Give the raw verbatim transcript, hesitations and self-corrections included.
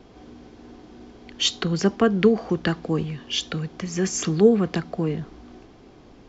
Что за подуху такое? Что это за слово такое?